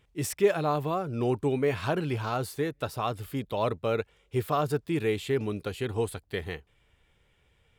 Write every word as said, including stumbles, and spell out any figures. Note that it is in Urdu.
اس کے علاوہ، نوٹوں میں ہر لحاظ سے تصادفی طور پر حفاظتی ریشے منتشر ہو سکتے ہیں۔